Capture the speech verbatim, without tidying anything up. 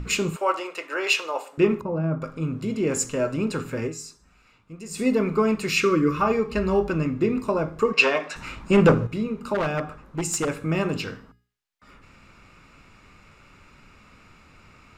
For the integration of BIMCollab in D D S C A D interface. In this video I'm going to show you how you can open a BIMCollab project in the BIMCollab B C F Manager.